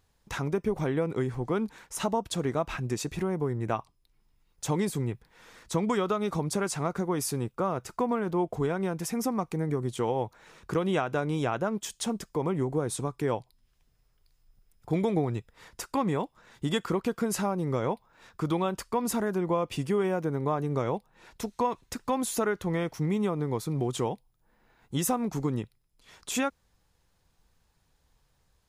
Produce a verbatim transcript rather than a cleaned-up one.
당대표 관련 의혹은 사법 처리가 반드시 필요해 보입니다. 정인숙님, 정부 여당이 검찰을 장악하고 있으니까 특검을 해도 고양이한테 생선 맡기는 격이죠. 그러니 야당이 야당 추천 특검을 요구할 수밖에요. 공공공오님, 특검이요? 이게 그렇게 큰 사안인가요? 그동안 특검 사례들과 비교해야 되는 거 아닌가요? 특검, 특검 수사를 통해 국민이 얻는 것은 뭐죠? 이삼구구님, 취약